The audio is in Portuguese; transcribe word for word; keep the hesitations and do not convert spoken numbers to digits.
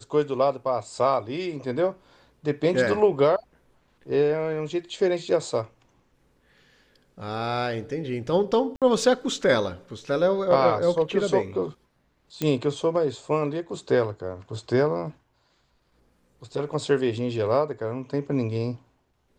coisas do lado pra assar ali, entendeu? Depende do É. lugar, é, é um jeito diferente de assar. Ah, entendi. Então, então para você é costela. Costela é o, é o- Ah, é o que só que eu tira sou. que bem. eu- Sim, que eu sou mais fã ali é costela, cara. Costela, costela com cervejinha gelada, cara, não tem pra ninguém.